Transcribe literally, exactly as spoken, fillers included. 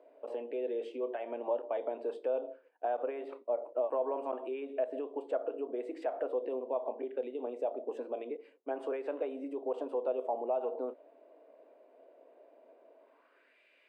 Percentage, ratio, time and work, pipe and sister, average, problems on as, ऐसे जो कुछ chapter जो basic chapters होते हैं उनको आप कंप्लीट कर लीजिए, वहीं से आपके क्वेश्चंस बनेंगे। मेंसुरेशन का इजी जो क्वेश्चंस होता है, जो फॉर्मूलाज होते हैं